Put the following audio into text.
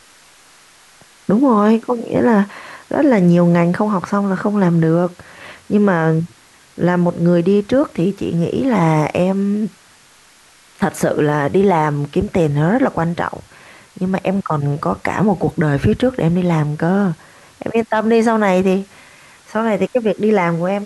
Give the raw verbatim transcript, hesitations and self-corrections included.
Đúng rồi, có nghĩa là rất là nhiều ngành không học xong là không làm được. Nhưng mà là một người đi trước thì chị nghĩ là em thật sự là đi làm kiếm tiền nó rất là quan trọng. Nhưng mà em còn có cả một cuộc đời phía trước để em đi làm cơ. Em yên tâm đi, sau này thì sau này thì cái việc đi làm của em